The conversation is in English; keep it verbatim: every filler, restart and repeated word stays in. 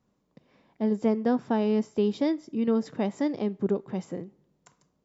Alexandra Fire Station Eunos Crescent and Buroh Crescent